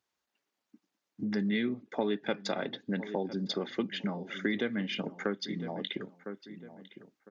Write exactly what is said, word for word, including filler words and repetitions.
The new polypeptide then folds into a functional three-dimensional protein molecule.